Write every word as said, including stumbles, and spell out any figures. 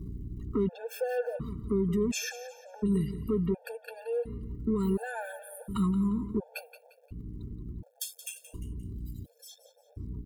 Òjò fẹ́rẹ̀, òjò ṣú lulẹ̀, odò kékeré wà láàárín àwọn òkè.